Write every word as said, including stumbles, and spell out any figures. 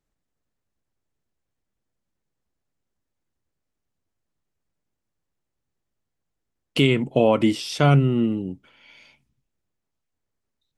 เกมออดิชั่น